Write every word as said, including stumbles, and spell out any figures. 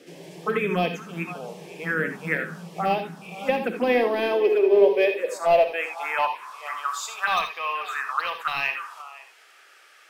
pretty much equal here and here. Uh, you have to play around with it a little bit. It's not a big deal, and you'll see how it goes in real time